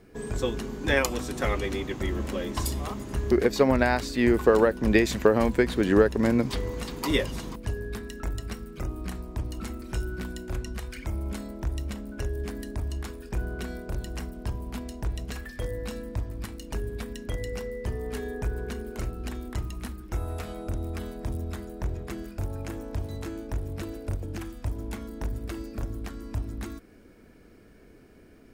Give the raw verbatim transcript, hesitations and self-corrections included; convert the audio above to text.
So now what's the time they need to be replaced? If someone asked you for a recommendation for a home fix, would you recommend them? Yes.